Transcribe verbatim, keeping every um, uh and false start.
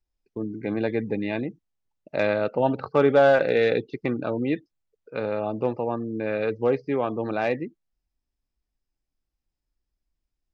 تكون جميلة جدا يعني. آه، طبعا بتختاري بقى تشيكن أو ميت. آه، عندهم طبعا سبايسي وعندهم العادي.